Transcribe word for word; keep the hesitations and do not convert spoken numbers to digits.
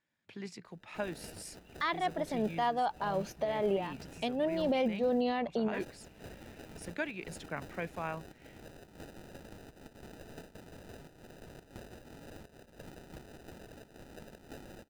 Ha representado a Australia en un nivel junior y So go to your Instagram profile.